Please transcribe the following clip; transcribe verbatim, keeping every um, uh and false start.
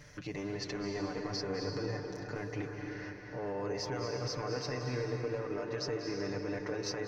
की range mister में ये हमारे पास अवेलेबल है करंटली, और इसमें हमारे पास स्मॉलर साइज़ भी अवेलेबल है और लार्जर साइज़ भी अवेलेबल है। Twelve size